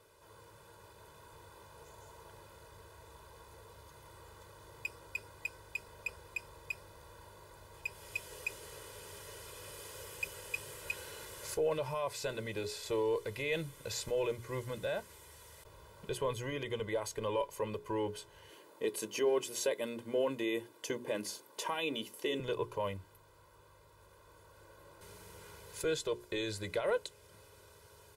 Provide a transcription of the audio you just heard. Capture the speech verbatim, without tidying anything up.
Four and a half centimeters, so again a small improvement there. This one's really going to be asking a lot from the probes. It's a George the Second Maundy two pence, tiny thin little coin. First up is the Garrett.